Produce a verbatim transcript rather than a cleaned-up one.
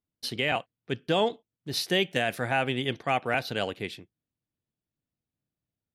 out. But don't mistake that for having the improper asset allocation.